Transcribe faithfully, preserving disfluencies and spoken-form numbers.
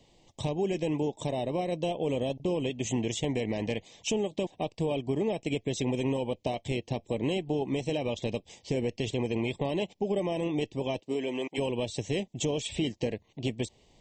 kabul eden bu kararı barada olara doly düşündürüşen bermendir. Şonlukda aktual gurun atly gepleşigimiziň nobatdaky tapgyryny bu mesele başladyk. Söhbetdeşligimiziň mehmany bu guramanyň metbugat bölüminiň ýol başçysy Josh Filter gibi.